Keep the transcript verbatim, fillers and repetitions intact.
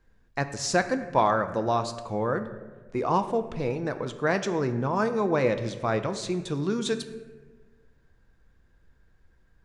At the second bar of the lost chord, the awful pain that was gradually gnawing away at his vitals seemed to lose its...